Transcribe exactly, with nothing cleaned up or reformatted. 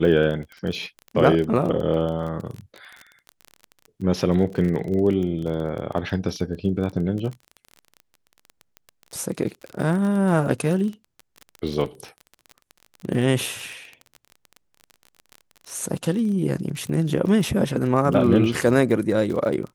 ليا يعني. ماشي لا طيب. لا آه مثلا ممكن نقول آه عارف انت السكاكين بتاعت النينجا؟ سكك اه اكالي. بالظبط. ماشي. بس اكالي يعني مش نينجا. ماشي عشان مع لا نينجا. الخناجر دي. ايوه ايوه.